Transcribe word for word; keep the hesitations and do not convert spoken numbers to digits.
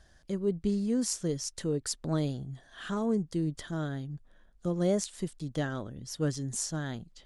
It would be useless to explain how in due time the last fifty dollars was in sight.